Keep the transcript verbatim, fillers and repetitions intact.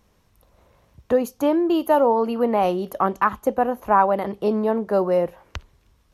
Does dim byd ar ôl i wneud ond ateb yr athrawon yn uniongywir.